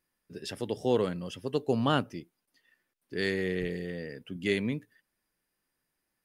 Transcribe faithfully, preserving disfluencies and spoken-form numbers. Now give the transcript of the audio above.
σε αυτό το χώρο εννοώ, σε αυτό το κομμάτι ε, του gaming,